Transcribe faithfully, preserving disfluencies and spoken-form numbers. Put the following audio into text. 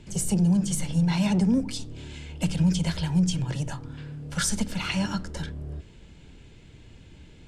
انت السجن وانت سليمه هيعدموكي، لكن وانت داخله وانت مريضه فرصتك في الحياه اكتر.